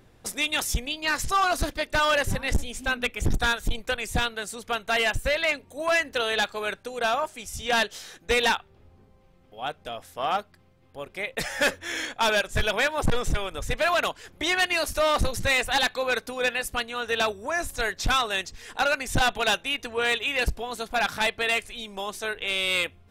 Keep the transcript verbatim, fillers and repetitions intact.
Niños y niñas, todos los espectadores en este instante que se están sintonizando en sus pantallas el encuentro de la cobertura oficial de la... What the fuck? ¿Por qué? A ver, se los vemos en un segundo. Sí, pero bueno, bienvenidos todos a ustedes a la cobertura en español de la Western Challenge, organizada por la D dos L y de sponsors para HyperX y Monster... Eh...